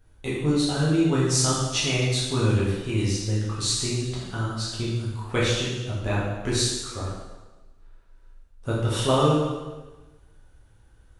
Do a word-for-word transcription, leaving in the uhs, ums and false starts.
It was only when some chance word of his led Christina to ask him a question about Biskra that the flow